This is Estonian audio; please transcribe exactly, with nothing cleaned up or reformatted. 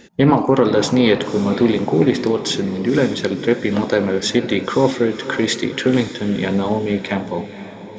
Ema korraldas nii, et kui ma tulin koolist, ootasid mind ülemisel trepimademel Cindy Crawford, Christy Turlington ja Naomi Campbell.